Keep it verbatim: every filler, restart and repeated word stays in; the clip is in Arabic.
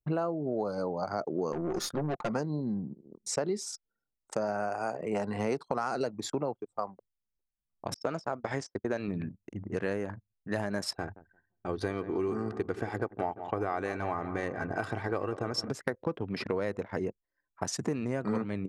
سهلة و وه و وأسلوبه كمان سَلِس، فيعني هيدخل عقلك بسهولة وتفهمه. أصل أنا ساعات باحس كده إن ال القراية ليها ناسها، أو زي ما بيقولوا إمم. بتبقى في حاجات معقدة عليَّ نوعًا ما، أنا آخر حاجة قريتها مثلًا بس كانت كُتب مش روايات الحقيقة، حسيت إن هي أكبر إمم. منّي،